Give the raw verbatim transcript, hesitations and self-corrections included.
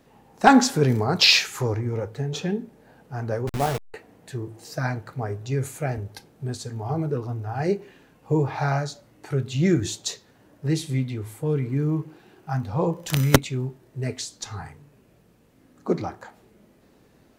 Thanks very much for your attention, and I would like to thank my dear friend, Mister Mohammed Al-Ghannai, who has produced this video for you, and hope to meet you next time. Good luck.